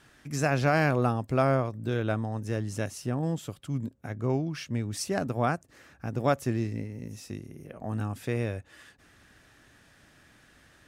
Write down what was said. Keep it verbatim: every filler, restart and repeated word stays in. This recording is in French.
exagère l'ampleur de la mondialisation, surtout à gauche, mais aussi à droite. À droite, c'est les, c'est, on en fait... Euh,